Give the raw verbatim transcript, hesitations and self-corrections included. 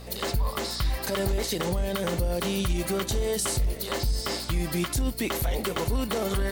Got a way she don't want nobody, you go chase. You be too big, fine girl, but who does